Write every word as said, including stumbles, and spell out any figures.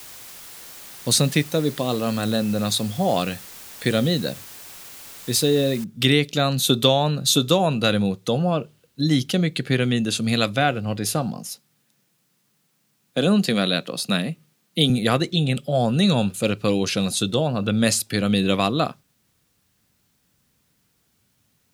Och sen tittar vi på alla de här länderna som har pyramider. Vi säger Grekland, Sudan. Sudan däremot, de har lika mycket pyramider som hela världen har tillsammans. Är det någonting vi har lärt oss? Nej. Ing- jag hade ingen aning om för ett par år sedan att Sudan hade mest pyramider av alla.